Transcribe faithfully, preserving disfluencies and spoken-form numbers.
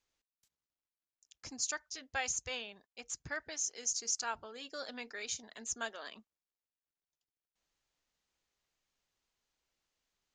Constructed by Spain, its purpose is to stop illegal immigration and smuggling.